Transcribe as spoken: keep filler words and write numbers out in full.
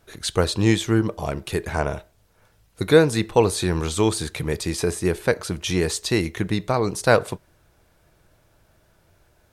Express Newsroom, I'm Kit Hanna. The Guernsey Policy and Resources Committee says the effects of G S T could be balanced out for